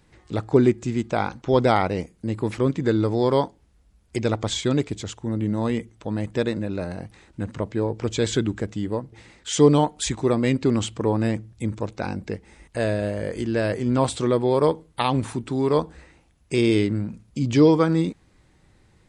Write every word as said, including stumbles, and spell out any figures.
la collettività può dare nei confronti del lavoro e della passione che ciascuno di noi può mettere nel, nel proprio processo educativo, sono sicuramente uno sprone importante. Eh, il, il nostro lavoro ha un futuro e i giovani